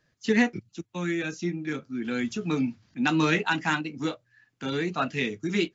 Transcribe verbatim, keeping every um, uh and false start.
Trước hết, chúng tôi xin được gửi lời chúc mừng năm mới an khang thịnh vượng tới toàn thể quý vị